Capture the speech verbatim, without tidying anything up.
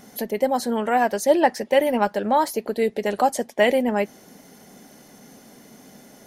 otsustati tema sõnul rajada selleks, et erinevatel maastikutüüpidel katsetada erinevaid